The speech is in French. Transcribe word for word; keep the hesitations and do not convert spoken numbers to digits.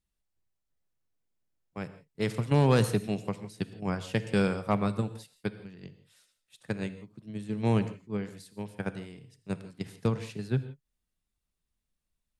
Ouais. Et franchement, ouais, c'est bon. Franchement, c'est bon à chaque euh, Ramadan, parce qu'en fait, moi, j'ai- je traîne avec beaucoup de musulmans et du coup, ouais, je vais souvent faire des, ce qu'on appelle des ftors chez eux.